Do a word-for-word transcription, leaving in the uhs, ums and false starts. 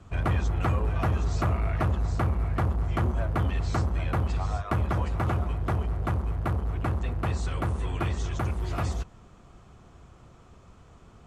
There is no other side. You have missed the entire point. Would you think me so foolish as to trust